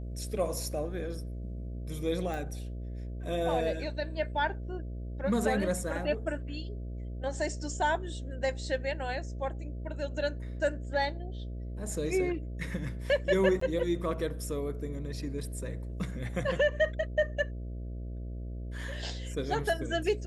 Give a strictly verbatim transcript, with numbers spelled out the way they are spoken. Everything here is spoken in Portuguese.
destroços, talvez, dos dois lados. Olha, uh, eu da minha parte, pronto, mas é olha, engraçado. Perder, perdi. Não sei se tu sabes, deves saber, não é? O Sporting perdeu durante tantos anos. Ah, sei, que... sei. eu, eu e qualquer pessoa que tenha nascido este século. Já estamos habituados.